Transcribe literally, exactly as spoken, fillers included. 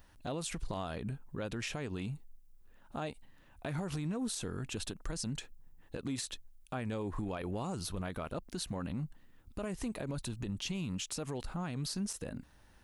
Alice replied, rather shyly, I, I hardly know, sir, just at present. At least, I know who I was when I got up this morning, but I think I must have been changed several times since then.